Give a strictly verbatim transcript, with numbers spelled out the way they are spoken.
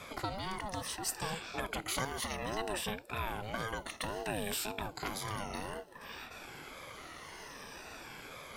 Kamienny system, no tak samozrejme, lebo však málo kto by si dokázal, no.